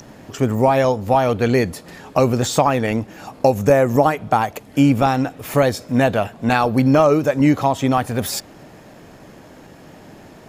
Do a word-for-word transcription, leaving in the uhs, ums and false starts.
With Real Valladolid over the signing of their right back Ivan Fresneda. Now we know that Newcastle United have